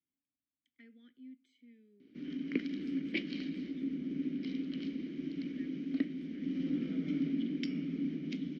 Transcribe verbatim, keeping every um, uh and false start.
I want you to...